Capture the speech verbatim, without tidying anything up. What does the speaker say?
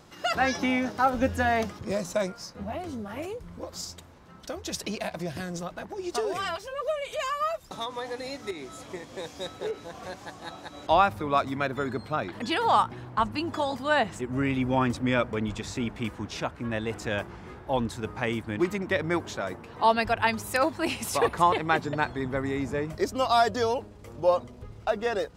Thank you. Have a good day. Yeah, thanks. Where's mine? What's... Don't just eat out of your hands like that. What are you doing? How am I going to eat this? I feel like you made a very good plate. And do you know what? I've been called worse. It really winds me up when you just see people chucking their litter onto the pavement. We didn't get a milkshake. Oh my God, I'm so pleased. But I can't imagine that being very easy. It's not ideal, but I get it.